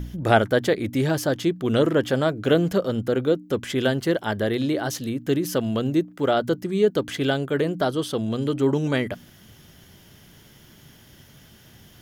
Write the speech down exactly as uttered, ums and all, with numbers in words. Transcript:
भारताच्या इतिहासाची पुनर्रचना ग्रंथ अंतर्गत तपशीलांचेर आदारिल्ली आसली तरी संबंदीत पुरातत्वीय तपशीलांकडेन ताचो संबंद जोडूंक मेळटा.